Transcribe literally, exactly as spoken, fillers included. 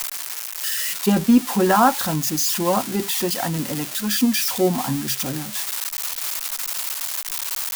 Der Bipolartransistor wird durch einen elektrischen Strom angesteuert.